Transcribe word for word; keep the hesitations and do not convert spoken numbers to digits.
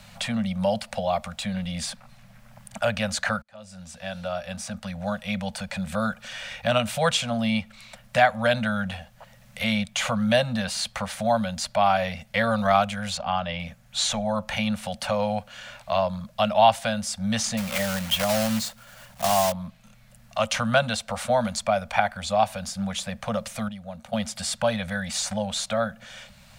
opportunity, multiple opportunities against Kirk Cousins and uh, and simply weren't able to convert. And unfortunately, that rendered a tremendous performance by Aaron Rodgers on a sore, painful toe, um, an offense missing Aaron Jones, um, a tremendous performance by the Packers offense in which they put up thirty-one points despite a very slow start